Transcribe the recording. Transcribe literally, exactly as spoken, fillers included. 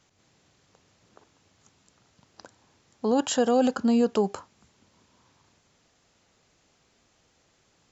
лучший ролик на ютуб